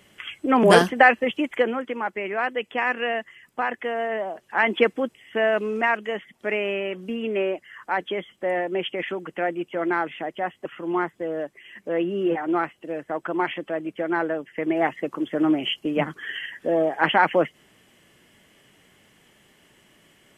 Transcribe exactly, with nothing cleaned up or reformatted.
Nu mulți, da. Dar să știți că în ultima perioadă chiar parcă a început să meargă spre bine acest meșteșug tradițional și această frumoasă ie a noastră sau cămașă tradițională femeiască, cum se numește ea. Așa a fost.